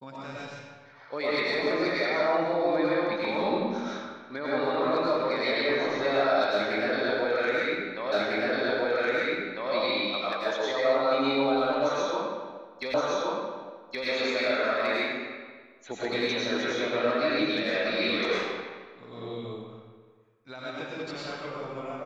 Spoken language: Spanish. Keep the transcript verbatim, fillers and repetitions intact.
¿Cómo estás? Oye, te cuento que acá un poco medio picón, medio como bronca porque ayer fui a la final de la Copa del Rey, ¿no? A la final de la Copa del Rey, ¿no? Y me aposté a un amigo al almuerzo, yo almuerzo, yo le fui a la Real Madrid, supe que el servicio de la Real Madrid y me perdí, güey. Lamentablemente no se acuerda.